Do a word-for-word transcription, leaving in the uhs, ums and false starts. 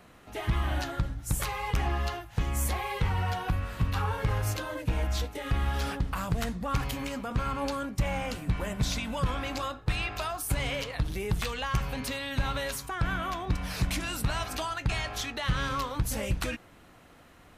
Down, set up, set up. All love's gonna get you down. I went walking with my mama one day when she warned me what people say. Live your life until love is found, 'cause love's gonna get you down. Take a